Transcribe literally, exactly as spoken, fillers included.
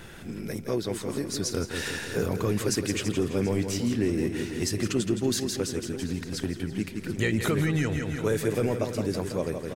n'aille pas aux enfoirés, parce que ça, euh, encore une fois, c'est quelque chose de vraiment utile et, et c'est quelque chose de beau ce qui se passe avec le public, parce que les publics... Il y a une communion. Ouais, fait vraiment partie des enfoirés.